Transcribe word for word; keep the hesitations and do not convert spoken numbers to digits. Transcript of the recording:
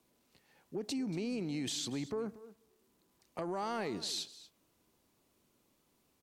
What do you mean, you sleeper? Arise.